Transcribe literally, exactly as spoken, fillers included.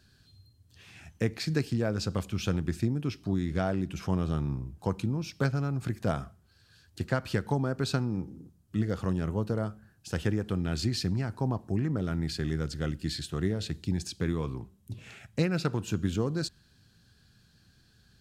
εξήντα χιλιάδες από αυτούς τους ανεπιθύμητους, που οι Γάλλοι τους φώναζαν κόκκινους, πέθαναν φρικτά. Και κάποιοι ακόμα έπεσαν λίγα χρόνια αργότερα στα χέρια των Ναζί σε μια ακόμα πολύ μελανή σελίδα της γαλλικής ιστορίας εκείνης της περίοδου. Ένας από τους επιζώντες